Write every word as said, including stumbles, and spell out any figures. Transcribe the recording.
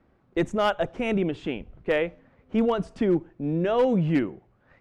It's not a candy machine, okay? He wants to know you.